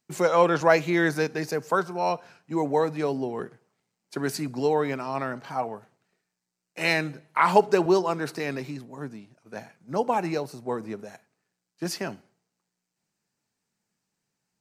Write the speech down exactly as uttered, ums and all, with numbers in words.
for elders right here is that they said, first of all, you are worthy, O Lord, to receive glory and honor and power. And I hope that we'll understand that he's worthy of that. Nobody else is worthy of that. Just him.